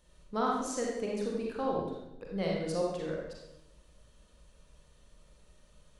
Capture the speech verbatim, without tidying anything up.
Martha said things would be cold, but Ned was obdurate.